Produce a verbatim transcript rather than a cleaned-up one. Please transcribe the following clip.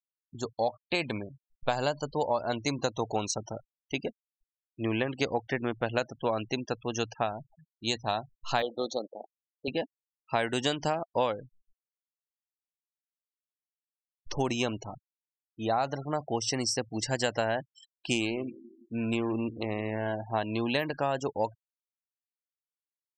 जो ऑक्टेट में पहला तत्व और अंतिम तत्व कौन सा था, ठीक है। न्यूलैंड के ऑक्टेट में पहला तत्व अंतिम तत्व जो था ये था हाइड्रोजन था, ठीक है, हाइड्रोजन था और थोरियम था। याद रखना क्वेश्चन इससे पूछा जाता है कि न्यू हाँ न्यूलैंड का जो